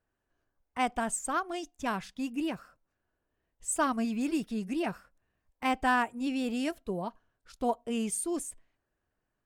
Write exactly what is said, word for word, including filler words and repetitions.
Это самый тяжкий грех. Самый великий грех – это неверие в то, что Иисус